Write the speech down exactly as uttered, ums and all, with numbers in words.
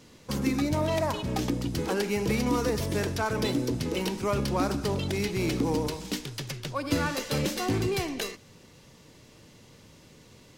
Divino era, alguien vino a despertarme, entró al cuarto y dijo: oye, vale, todavía está durmiendo.